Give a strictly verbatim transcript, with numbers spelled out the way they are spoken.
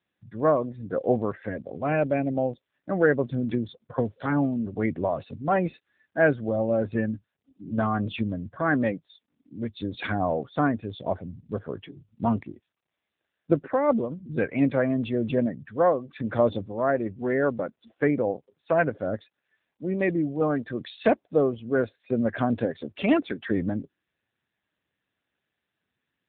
drugs to overfed lab animals and were able to induce profound weight loss of mice, as well as in non-human primates, which is how scientists often refer to monkeys. The problem is that anti-angiogenic drugs can cause a variety of rare but fatal side effects. We may be willing to accept those risks in the context of cancer treatment,